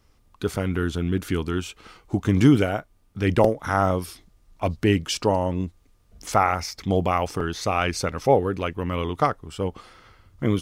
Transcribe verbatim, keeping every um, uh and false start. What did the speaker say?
defenders and midfielders who can do that. They don't have a big, strong, fast, mobile for his size center forward like Romelu Lukaku. So it was